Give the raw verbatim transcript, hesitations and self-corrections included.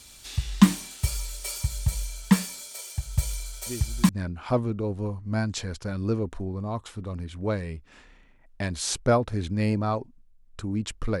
And hovered over Manchester and Liverpool and Oxford on his way, and spelt his name out to each place.